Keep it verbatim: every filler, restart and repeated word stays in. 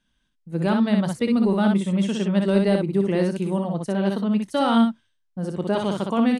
וגם מספיק מגוון בשביל מישהו שבאמת לא יודע בדיוק לאיזה כיוון הוא רוצה ללכת במקצוע, אז זה פותח לך כל מיני